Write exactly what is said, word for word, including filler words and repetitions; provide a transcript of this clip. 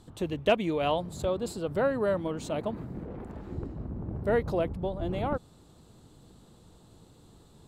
to the W L. So this is a very rare motorcycle, very collectible, and they are